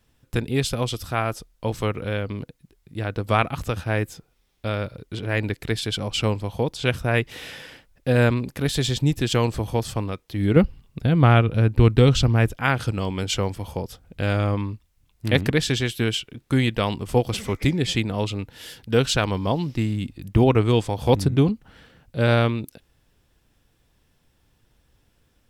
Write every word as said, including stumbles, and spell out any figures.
Ten eerste als het gaat over um, ja, de waarachtigheid uh, zijnde Christus als zoon van God, zegt hij, um, Christus is niet de zoon van God van nature, hè, maar uh, door deugdzaamheid aangenomen een zoon van God. Um, Mm-hmm. Ja, Christus is dus, kun je dan volgens Fortinus zien als een deugdzame man die door de wil van God mm-hmm. te doen, um,